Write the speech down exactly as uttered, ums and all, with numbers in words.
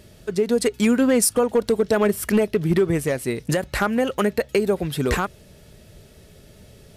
যেটা হচ্ছে ইউটিউবে স্ক্রল করতে করতে আমার স্ক্রিনে একটা ভিডিও ভেসে আসে যার থাম্বনেল অনেকটা এইরকম ছিল।